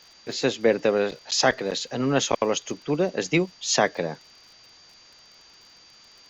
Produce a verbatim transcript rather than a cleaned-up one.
Les vèrtebres sacres en una sola estructura es diu sacre.